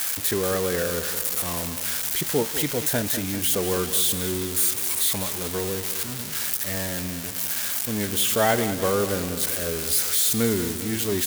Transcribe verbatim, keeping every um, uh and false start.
to earlier, um, people people tend to use the word smooth somewhat liberally, mm-hmm. and when you're describing bourbons as smooth, usually